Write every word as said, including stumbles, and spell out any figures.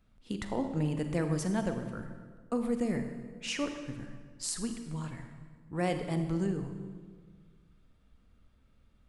He told me that there was another river, over there, short river, sweet water, red and blue.